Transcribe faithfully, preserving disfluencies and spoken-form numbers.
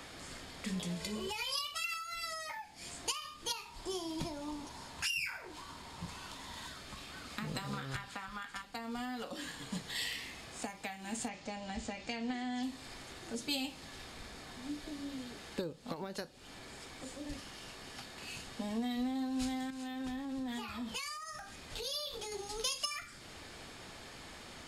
Dun, dun, dun. Atama, atama, atama lo. Sakana, sakana, sakana. Terus piye? Tuh, kok macet? Na na na na na na.